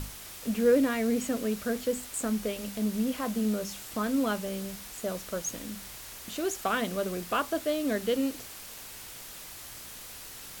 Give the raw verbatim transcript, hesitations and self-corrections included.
Drew and I recently purchased something, and we had the most fun-loving salesperson. She was fine, whether we bought the thing or didn't.